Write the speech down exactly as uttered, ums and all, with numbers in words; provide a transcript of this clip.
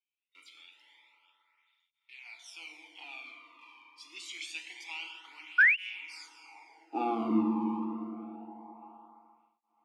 That's right. Yeah, so, um, so this is your second time going to the games? Um...